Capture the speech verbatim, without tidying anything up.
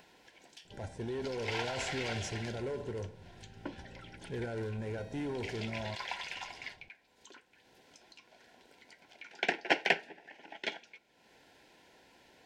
pastelero reacio a enseñar al otro. Era el negativo que no...